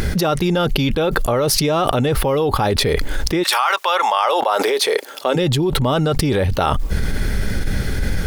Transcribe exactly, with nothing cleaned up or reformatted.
જાતિના કીટક અળસિયા અને ફળો ખાય છે. તે ઝાડ પર માળો બાંધે છે અને જૂથમાં નથી રહેતા.